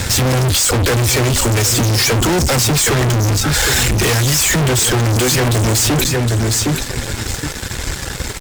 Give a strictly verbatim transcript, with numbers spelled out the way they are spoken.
C'est une amie qui sont périphériques au vestiges du château, ainsi que sur les douves. Et à l'issue de ce deuxième diagnostic, deuxième diagnostic,